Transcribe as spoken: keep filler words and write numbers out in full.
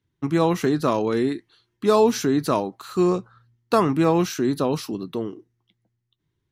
标水蚤为标水蚤科荡标水蚤属的动物。